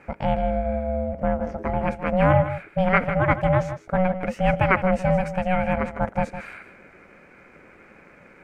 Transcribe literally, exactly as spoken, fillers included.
el, bueno, pues el colega español, Miguel Ángel Moratinos, con el presidente de la Comisión de Exteriores de las Cortes